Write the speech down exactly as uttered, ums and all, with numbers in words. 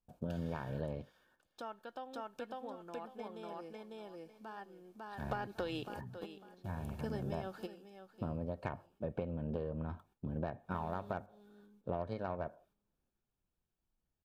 เมืองใหญ่เลยจอนก็ต้องจอนก็ต้องห่วงน็อตแน่ๆเลยบ้านบ้านบ้านตัวเองตัวเองใช่ก็เลยไม่โอเคมันจะกลับไปเป็นเหมือนเดิมเนาะเหมือนแบบเอาแล้วแบบเราที่เราแบบ